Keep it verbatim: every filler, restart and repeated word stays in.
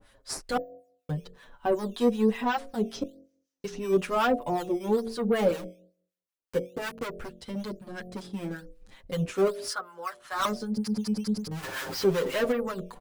Stop a moment. I will give you half my kingdom if you will drive all the wolves away. But Beppo pretended not to hear, and drove some more thousands, so that everyone